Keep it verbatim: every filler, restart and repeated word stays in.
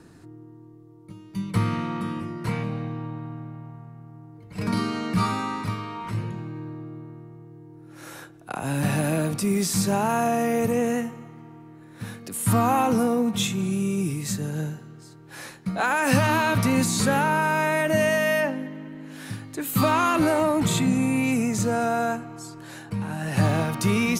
I have decided to follow Jesus. I have decided to follow Jesus. I have decided